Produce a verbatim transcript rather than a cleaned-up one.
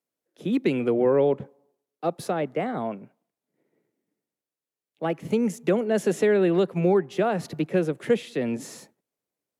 keeping the world upside down. Like things don't necessarily look more just because of Christians.